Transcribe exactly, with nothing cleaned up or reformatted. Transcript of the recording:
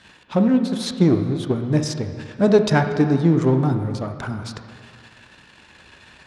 Hundreds of skuas were nesting and attacked in the usual manner as I passed.